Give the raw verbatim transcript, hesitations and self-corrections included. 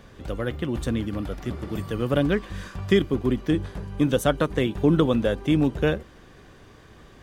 இந்த வழக்கில் உச்சநீதிமன்ற தீர்ப்பு குறித்த விவரங்கள், தீர்ப்பு குறித்து இந்த சட்டத்தை கொண்டு வந்த திமுக